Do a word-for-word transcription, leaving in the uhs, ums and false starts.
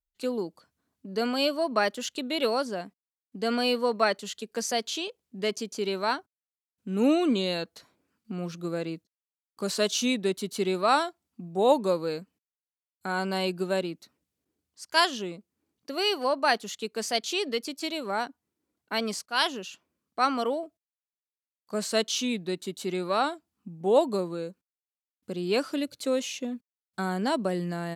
Лук. До моего батюшки береза, до моего батюшки косачи, да тетерева. Ну нет, муж говорит, косачи да тетерева боговы. А она и говорит, скажи, твоего батюшки косачи да тетерева, а не скажешь, помру. Косачи да тетерева боговы. Приехали к теще, а она больная.